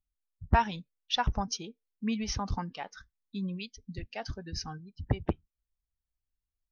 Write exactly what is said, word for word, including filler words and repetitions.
Paris, Charpentier, mille huit cent trente-quatre, in-huit de quatre deux cent huit pp.